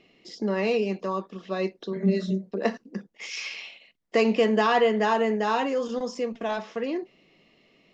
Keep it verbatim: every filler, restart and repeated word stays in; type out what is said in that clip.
não é? Então aproveito mesmo para... Tenho que andar, andar, andar, eles vão sempre à frente,